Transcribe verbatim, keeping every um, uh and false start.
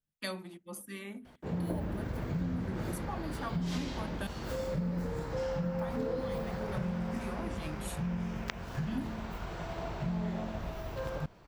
Quer ouvir de você dupla, principalmente algo tão importante, pai e mãe, né? Que é o que criou a gente. Hum?